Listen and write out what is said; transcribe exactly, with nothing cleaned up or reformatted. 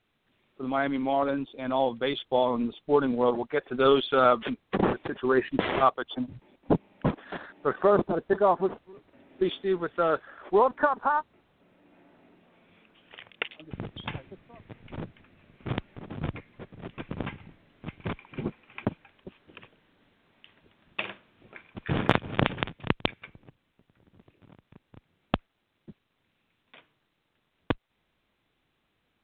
for the Miami Marlins and all of baseball and the sporting world. We'll get to those uh, situations and topics. And, but first, I'll kick off with please, Steve, with uh, World Cup hop.